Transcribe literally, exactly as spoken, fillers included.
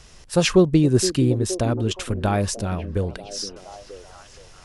Such will be the scheme established for diastyle buildings.